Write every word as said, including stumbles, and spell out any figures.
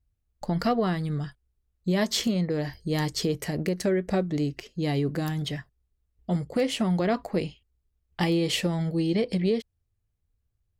konka bwanyuma yakihindura yakyeta Ghetto Republic ya Uganda. Omu kweshongora kwe ayeshongwire ebye